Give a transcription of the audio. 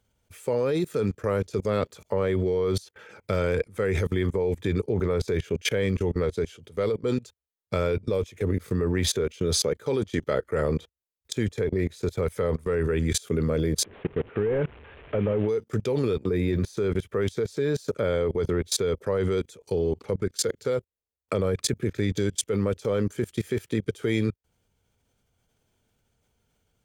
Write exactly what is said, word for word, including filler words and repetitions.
five, and prior to that, I was uh, very heavily involved in organizational change, organizational development, uh, largely coming from a research and a psychology background, two techniques that I found very, very useful in my Lean Six Sigma career. And I work predominantly in service processes, uh, whether it's uh, private or public sector. And I typically do spend my time fifty-fifty between